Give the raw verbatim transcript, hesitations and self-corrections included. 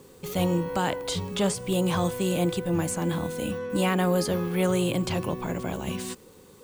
thing but just being healthy and keeping my son healthy. Yana was a really integral part of our life.